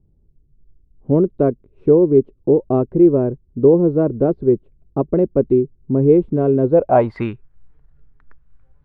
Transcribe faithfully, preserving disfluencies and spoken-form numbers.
ਹੁਣ ਤੱਕ ਸ਼ੋਅ ਵਿੱਚ ਉਹ ਆਖਰੀ ਵਾਰ ਦੋ ਹਜ਼ਾਰ ਦਸ ਵਿੱਚ ਆਪਣੇ ਪਤੀ ਮਹੇਸ਼ ਨਾਲ ਨਜ਼ਰ ਆਈ ਸੀ।